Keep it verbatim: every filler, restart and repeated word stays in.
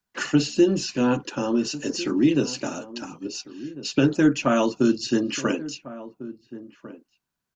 Kristen Scott Thomas and Sarita Scott Thomas spent their childhoods in Trent.